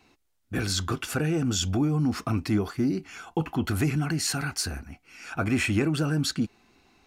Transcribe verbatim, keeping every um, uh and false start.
Byl s Godfreyem z Bujonu v Antiochii, odkud vyhnali Saracény. A když jeruzalémský